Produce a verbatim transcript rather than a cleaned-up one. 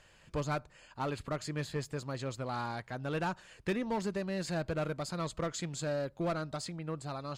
posat a les pròximes festes majors de la Candelera. Tenim molts de temes per a repassar en els pròxims quaranta-cinc minuts a la nostra